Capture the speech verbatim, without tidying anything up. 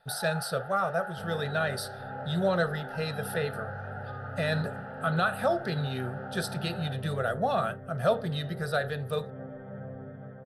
sense of, wow, that was really nice. You want to repay the favor. And I'm not helping you just to get you to do what I want. I'm helping you because I've invoked